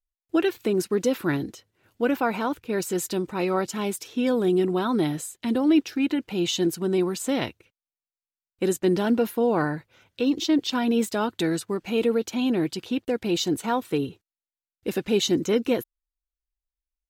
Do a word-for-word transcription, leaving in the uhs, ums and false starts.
What if things were different? What if our healthcare system prioritized healing and wellness and only treated patients when they were sick? It has been done before. Ancient Chinese doctors were paid a retainer to keep their patients healthy. If a patient did get